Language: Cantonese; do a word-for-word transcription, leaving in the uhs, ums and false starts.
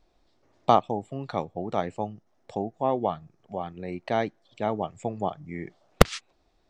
八號風球好大風，土瓜灣環利街依家橫風橫雨